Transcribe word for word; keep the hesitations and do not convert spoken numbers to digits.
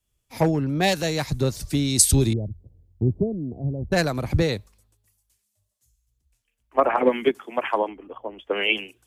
حول ماذا يحدث في سوريا. وسام اهلا وسهلا، مرحبا. مرحبا بك ومرحبا بالاخوه المستمعين.